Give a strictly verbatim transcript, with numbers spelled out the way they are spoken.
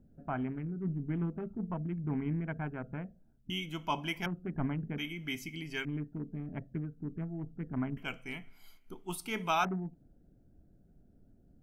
Parliament में, तो जो बिल होता है उसको पब्लिक डोमेन में रखा जाता है कि जो पब्लिक है उस पर कमेंट करेगी। बेसिकली जर्नलिस्ट होते हैं, एक्टिविस्ट होते हैं, वो उस पर कमेंट करते हैं। तो उसके बाद वो